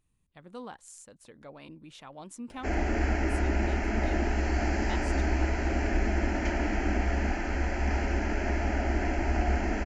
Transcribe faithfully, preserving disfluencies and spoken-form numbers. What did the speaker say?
"Nevertheless," said Sir Gawain, "we shall once encounter them and see what they can do. The best